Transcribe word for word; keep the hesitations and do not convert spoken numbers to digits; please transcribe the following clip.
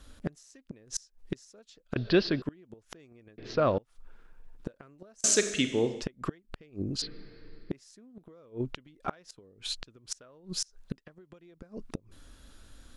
And sickness is such a disagreeable thing in itself that unless sick people take great pains, they soon grow to be eyesores to themselves and everybody about them.